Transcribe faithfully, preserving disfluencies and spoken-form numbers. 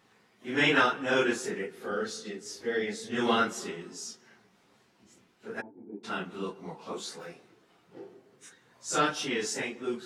You may not notice it at first, its various nuances, but that's a good time to look more closely. Such is Saint Luke's